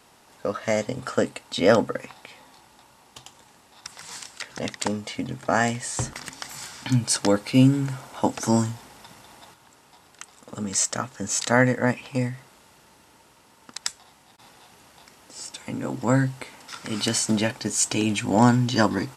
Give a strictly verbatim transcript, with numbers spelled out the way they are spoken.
go ahead and click jailbreak. Connecting to device. It's working, hopefully. Let me stop and start it right here. It's starting to work. It just injected stage one jailbreak